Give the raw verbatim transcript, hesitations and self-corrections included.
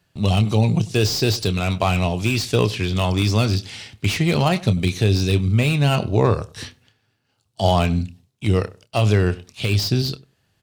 well, I'm going with this system and I'm buying all these filters and all these lenses, be sure you like them because they may not work on your other cases